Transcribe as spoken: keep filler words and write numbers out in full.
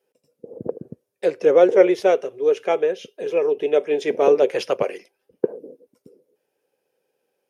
El treball realitzat amb dues cames és la rutina principal d'aquest aparell.